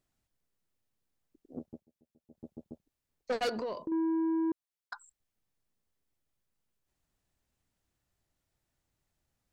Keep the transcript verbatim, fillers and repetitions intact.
Jago.